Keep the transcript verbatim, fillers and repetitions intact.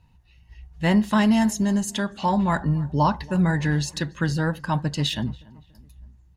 Then Finance Minister Paul Martin blocked the mergers to preserve competition.